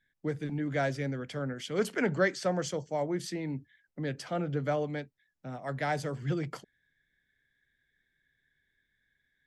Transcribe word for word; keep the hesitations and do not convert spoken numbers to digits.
with the new guys and the returners. So it's been a great summer so far. We've seen, I mean, a ton of development. Uh, our guys are really close